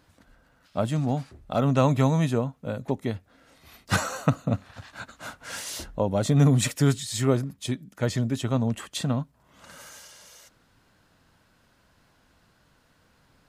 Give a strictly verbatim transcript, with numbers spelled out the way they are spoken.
아주 뭐 아름다운 경험이죠. 네, 꽃게. 어, 맛있는 음식 드시러 가시는데 제가 너무 좋지나?